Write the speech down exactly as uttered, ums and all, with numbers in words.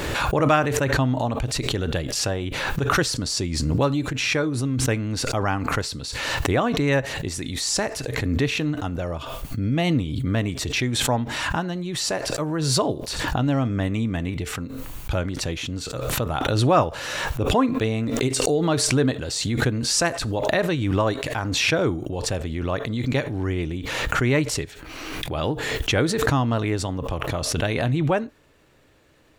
What about if they come on a particular date, say the Christmas season? Well, you could show them things around Christmas. The idea is that you set a condition, and there are many, many to choose from, and then you set a result, and there are many, many different permutations for that as well. The point being, it's almost limitless. You can set whatever you like and show whatever you like, and you can get really creative. Well, Joseph Carmeli is on the podcast today, and he went